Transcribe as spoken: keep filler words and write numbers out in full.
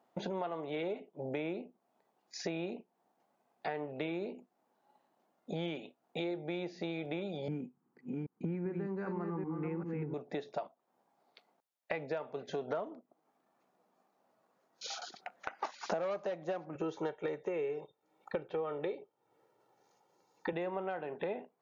మనం ఏ, B, C and D, ఈ A B C D ఈ ఈ విధంగా మనం నేమ్స్ ని గుర్తిస్తాం. ఎగ్జాంపుల్ చూద్దాం. తర్వాత ఎగ్జాంపుల్ చూసినట్లయితే ఇక్కడ చూడండి, ఇక్కడ ఏమన్నాడంటే